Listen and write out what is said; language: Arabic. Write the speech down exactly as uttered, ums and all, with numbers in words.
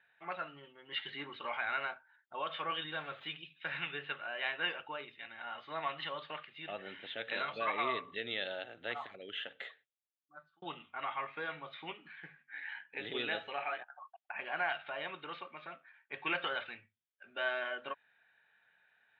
عامةً م مش كتير بصراحة، يعني أنا أوقات فراغي دي لمّا بتيجي فاهم، بتبقى يعني ده بيبقى كويس، يعني أصل أنا ما عنديش أوقات فراغ كتير، آه، ده أنت يعني أنا شكلك بقى إيه، بصراحة الدنيا دايسة آه. على وشّك. مدفون، أنا حرفيًا مدفون ليه الكلية بس؟ الصراحة يعني حاجة أنا في أيام الدراسة مثلًا الكلية بتبقى قرفاني ب